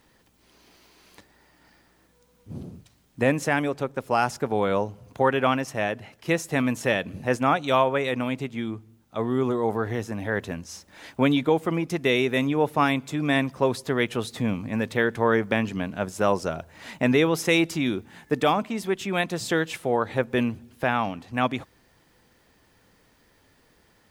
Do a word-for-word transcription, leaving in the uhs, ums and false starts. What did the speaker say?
Then Samuel took the flask of oil, poured it on his head, kissed him, and said, "Has not Yahweh anointed you a ruler over his inheritance? When you go from me today, then you will find two men close to Rachel's tomb in the territory of Benjamin of Zelzah. And they will say to you, 'The donkeys which you went to search for have been found. Now behold,